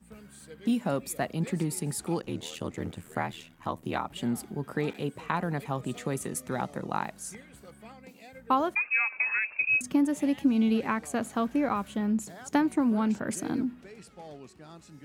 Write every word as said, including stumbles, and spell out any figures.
He hopes that introducing school-age children to fresh, healthy options will create a pattern of healthy choices throughout their lives. All of Kansas City community access healthier options stems from one person.